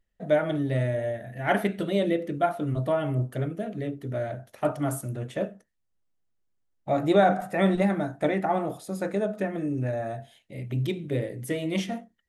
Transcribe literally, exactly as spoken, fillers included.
بعمل آه، عارف التومية اللي هي بتتباع في المطاعم والكلام ده، اللي هي بتبقى بتتحط مع السندوتشات. اه دي بقى بتتعمل ليها م- طريقة عمل مخصصة كده. بتعمل آه، بتجيب زي نشا،